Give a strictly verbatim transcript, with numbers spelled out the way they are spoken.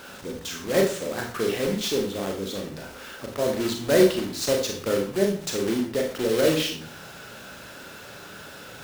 the dreadful apprehensions I was under upon his making such a peremptory declaration.